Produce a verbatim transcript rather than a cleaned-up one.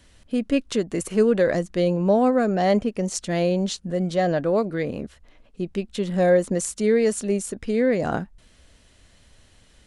He pictured this Hilda as being more romantic and strange than Janet Orgreave. He pictured her as mysteriously superior.